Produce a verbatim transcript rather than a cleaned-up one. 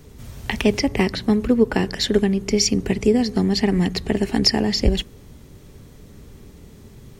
Aquests atacs van provocar que s'organitzessin partides d'homes armats per defensar les seves